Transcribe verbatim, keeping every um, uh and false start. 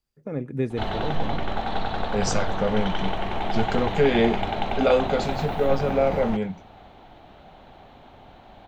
en el- desde el colegio, ¿no? Exactamente. Yo creo que la educación siempre va a ser la herramienta.